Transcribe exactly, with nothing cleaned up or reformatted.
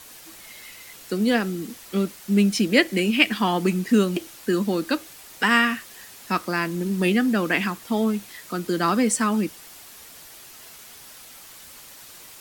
Giống như là ừ, mình chỉ biết đến hẹn hò bình thường từ hồi cấp ba hoặc là mấy năm đầu đại học thôi. Còn từ đó về sau thì